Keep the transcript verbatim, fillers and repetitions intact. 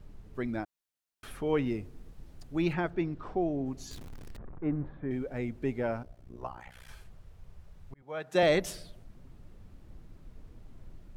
bring that for you. We have been called into a bigger life. We were dead.